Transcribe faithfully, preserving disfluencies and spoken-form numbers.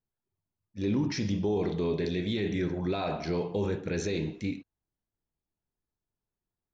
Le luci di bordo delle vie di rullaggio ove presenti